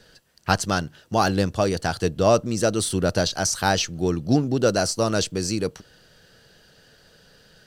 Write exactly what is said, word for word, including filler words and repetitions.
حتما معلم پای تخت داد میزد و صورتش از خشم گلگون بود و دستانش به زیر